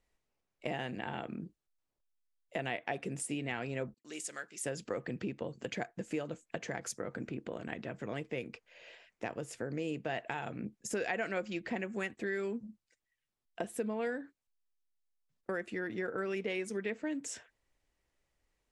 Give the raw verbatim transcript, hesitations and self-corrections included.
And, um, and I, I can see now, you know, Lisa Murphy says broken people, the tra- the field of, attracts broken people. And I definitely think that was for me. But um, so I don't know if you kind of went through a similar, or if your, your early days were different.